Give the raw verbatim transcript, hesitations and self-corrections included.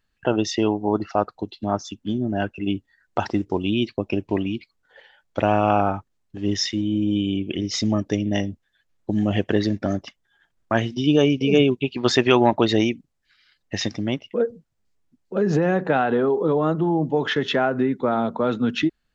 para ver se eu vou de fato continuar seguindo, né, aquele partido político, aquele político, para ver se ele se mantém, né, como meu representante. Mas diga aí, diga aí, o que que você viu alguma coisa aí recentemente? Pois pois é, cara, eu, eu ando um pouco chateado aí com, a- com as notícias.